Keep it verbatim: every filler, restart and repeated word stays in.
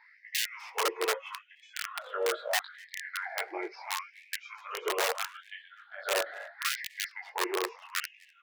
What a collection of these stores and headlights. This is a well-represented. These are business for yours.